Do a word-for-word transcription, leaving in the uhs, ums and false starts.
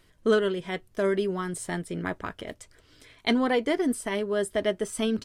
literally had thirty-one cents in my pocket. And what I didn't say was that at the same